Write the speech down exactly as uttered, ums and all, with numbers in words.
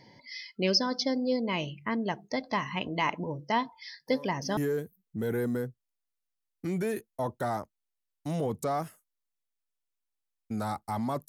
Nếu do chân như này an lập tất cả hạnh Đại Bồ Tát, tức là do mere eme ndị ọka mmụta na-amata